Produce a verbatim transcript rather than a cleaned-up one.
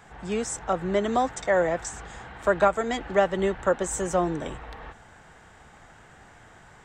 Use of minimal tariffs for government revenue purposes only.